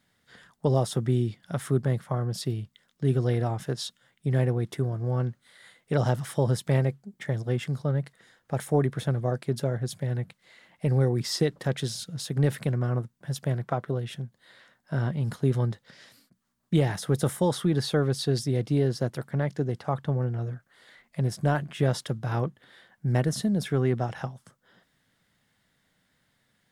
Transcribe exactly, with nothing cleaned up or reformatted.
will also be a food bank pharmacy, legal aid office, United Way two one one. It'll have a full Hispanic translation clinic. About forty percent of our kids are Hispanic, and where we sit touches a significant amount of the Hispanic population uh, in Cleveland. Yeah, so it's a full suite of services. The idea is that they're connected, they talk to one another, and it's not just about medicine, it's really about health.